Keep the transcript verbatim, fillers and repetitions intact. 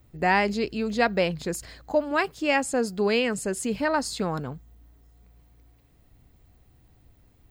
e o diabetes. Como é que essas doenças se relacionam?